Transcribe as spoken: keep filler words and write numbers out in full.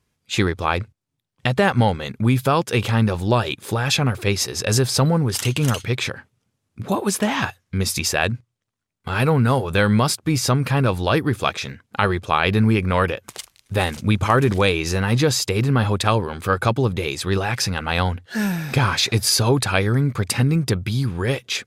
she replied. At that moment, we felt a kind of light flash on our faces as if someone was taking our picture. What was that? Misty said. I don't know, there must be some kind of light reflection, I replied, and we ignored it. Then we parted ways and I just stayed in my hotel room for a couple of days relaxing on my own. Gosh, it's so tiring pretending to be rich.